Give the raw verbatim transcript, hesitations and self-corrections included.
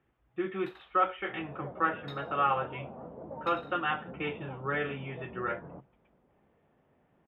Due to its structure and compression methodology, custom applications rarely use it directly.